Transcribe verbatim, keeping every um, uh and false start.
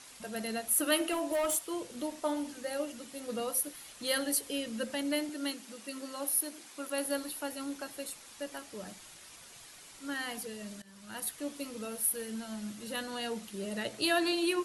da variedade. Se bem que eu gosto do pão de Deus, do Pingo Doce, e eles, independentemente do Pingo Doce, por vezes eles fazem um café espetacular. Mas não, acho que o Pingo Doce não, já não é o que era. E olhem, eu